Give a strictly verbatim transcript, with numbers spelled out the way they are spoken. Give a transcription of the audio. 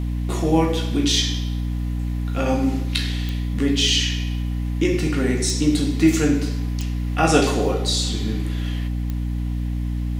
chord which um, which integrates into different other chords. Mm-hmm.